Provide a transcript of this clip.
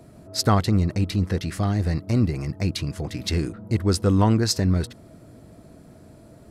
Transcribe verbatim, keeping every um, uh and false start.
Starting in eighteen thirty-five and ending in eighteen forty-two, it was the longest and most